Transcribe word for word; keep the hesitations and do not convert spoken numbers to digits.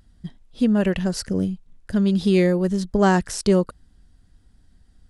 he muttered huskily, coming here with his black steel